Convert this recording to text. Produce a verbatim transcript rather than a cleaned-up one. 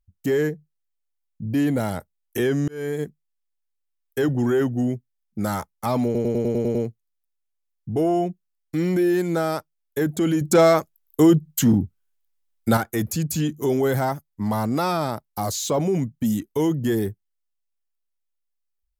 nke dị na-eme egwuregwu na-amụ bụ ndị na-etolite otu n'etiti onwe ha ma na-asọmpi oge